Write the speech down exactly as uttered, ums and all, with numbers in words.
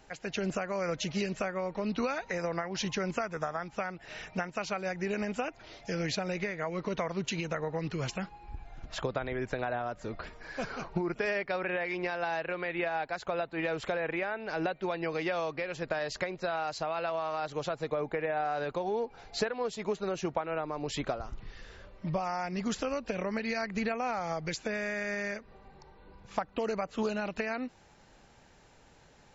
Gaztetxoentzako edo txikientzako kontua, edo nagusitxoentzat eta dantzan dantzasaleak direnentzat, edo izan leke gaueko eta ordu txikietako kontua, ezta? Askotan ibiltzen gara batzuk. Urteek aurrera egin ala erromeria asko aldatu dira Euskal Herrian, aldatu baino gehiago geroz eta eskaintza zabalagoagaz gozatzeko aukera dekogu. Zer moduz ikusten duzu panorama musikala? Ba, nik uste dut erromeriak dirala beste faktore batzuen artean